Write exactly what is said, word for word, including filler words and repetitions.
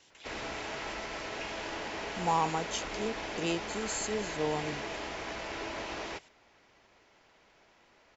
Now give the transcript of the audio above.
мамочки третий сезон